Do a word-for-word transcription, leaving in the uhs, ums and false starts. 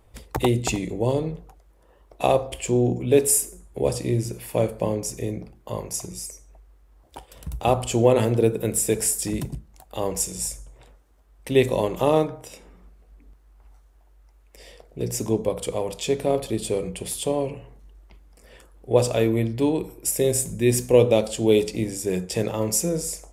eighty-one up to, let's, what is five pounds in ounces, up to one hundred sixty ounces. Click on add. Let's go back to our checkout, return to store. What I will do, since this product weight is uh, ten ounces,